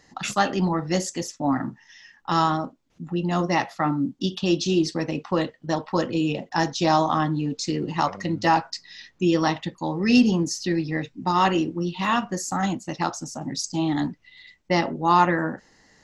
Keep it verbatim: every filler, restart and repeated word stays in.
a slightly more viscous form. Uh, we know that from E K Gs where they put, they'll put a, a gel on you to help conduct the electrical readings through your body. We have the science that helps us understand that water